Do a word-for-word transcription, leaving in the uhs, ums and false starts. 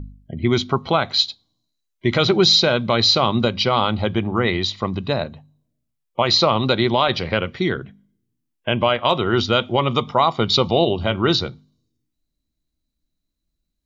and he was perplexed, because it was said by some that John had been raised from the dead, by some that Elijah had appeared, and by others that one of the prophets of old had risen.